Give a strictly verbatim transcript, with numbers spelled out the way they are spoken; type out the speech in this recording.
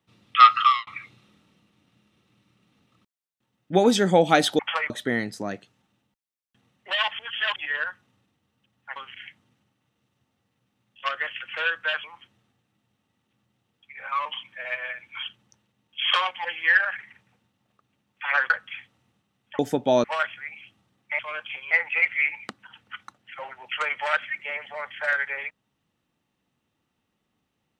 What was your whole high school experience like? Well, for the second year, I was, so I guess the third best, you know, and sophomore year, I was football varsity on the team and J V, so we would play varsity games on Saturday.